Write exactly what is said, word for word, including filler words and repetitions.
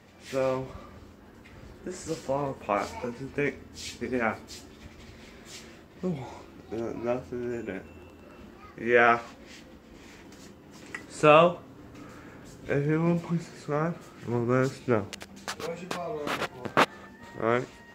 So this is a flower pot. Doesn't think, yeah. Ooh, nothing in it. Yeah. So, if you want, please subscribe and let us know. Alright.